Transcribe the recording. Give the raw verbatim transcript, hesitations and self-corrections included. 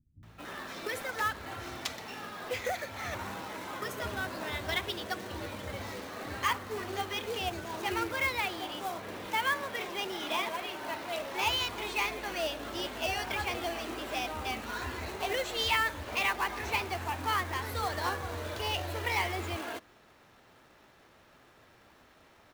Questo vlog questo vlog non è ancora finito qui, appunto perché siamo ancora da Iris. Stavamo per venire, lei è trecentoventi e io trecentoventisette e Lucia era quattrocento e qualcosa, solo che suo fratello è